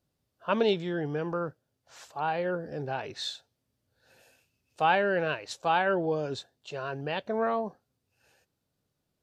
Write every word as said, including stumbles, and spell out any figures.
How many of you remember Fire and Ice? Fire and Ice. Fire was John McEnroe.